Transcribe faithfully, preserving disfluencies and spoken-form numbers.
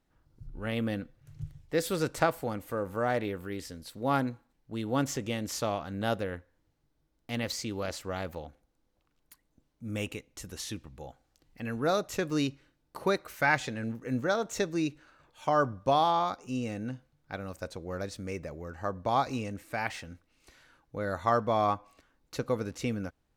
Raymond, this was a tough one for a variety of reasons. One, we once again saw another N F C West rival make it to the Super Bowl. And in relatively quick fashion, and in relatively Harbaughian, I don't know if that's a word, I just made that word, Harbaughian fashion, where Harbaugh took over the team in the